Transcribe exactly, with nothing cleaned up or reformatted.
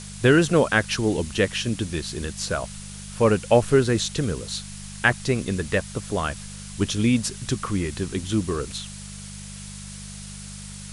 There is no actual objection to this in itself, for it offers a stimulus, acting in the depth of life, which leads to creative exuberance.